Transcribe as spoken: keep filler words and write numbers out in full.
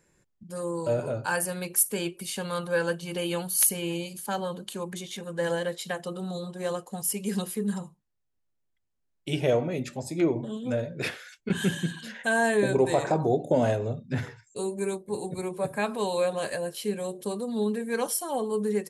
do Aham. Asia Mixtape, chamando ela de Beyoncé, falando que o objetivo dela era tirar todo mundo e ela conseguiu no final. E realmente conseguiu, né? Uhum. Ai, O meu grupo Deus. acabou com ela. O grupo, o grupo acabou. Ela, ela tirou todo mundo e virou solo, do jeito